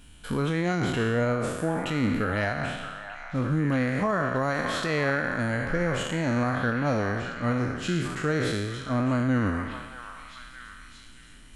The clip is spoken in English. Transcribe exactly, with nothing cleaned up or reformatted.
was a youngster of fourteen perhaps, of whom a hard bright stare and a pale skin like her mother's are the chief traces on my memory.